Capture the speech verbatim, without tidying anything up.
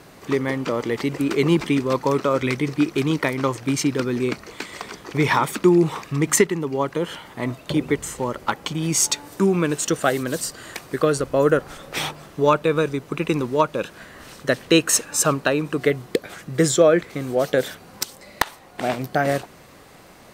supplement or let it be any pre-workout or let it be any kind of B C A A, we have to mix it in the water and keep it for at least two minutes to five minutes, because the powder, whatever we put it in the water, that takes some time to get dissolved in water. My entire